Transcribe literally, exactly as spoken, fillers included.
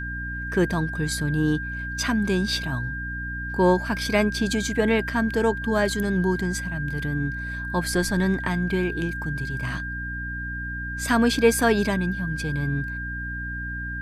그 덩굴손이 참된 실형, 고 확실한 지주 주변을 감도록 도와주는 모든 사람들은 없어서는 안 될 일꾼들이다. 사무실에서 일하는 형제는